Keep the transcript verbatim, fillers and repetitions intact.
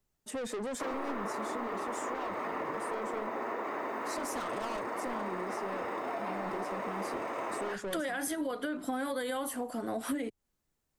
确实，就是因为你其实也是需要朋友的，所以说是想要建立一些朋友的一些关系，所以说对，而且我对朋友的要求可能会